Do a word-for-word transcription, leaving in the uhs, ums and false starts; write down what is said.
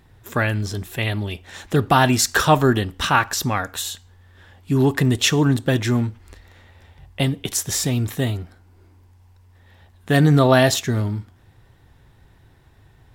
friends and family, their bodies covered in pox marks. You look in the children's bedroom, and it's the same thing. Then in the last room,